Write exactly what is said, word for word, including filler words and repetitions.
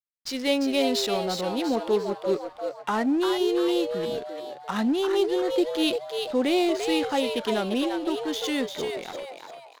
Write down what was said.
自然現象などに基づくアニミズム、アニミズム的トレー崇拝的な民族宗教である。